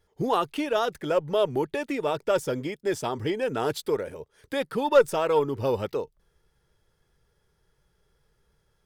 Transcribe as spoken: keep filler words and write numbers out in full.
હું આખી રાત ક્લબમાં મોટેથી વાગતા સંગીતને સાંભળીને નાચતો રહ્યો. તે ખૂબ જ સારો અનુભવ હતો.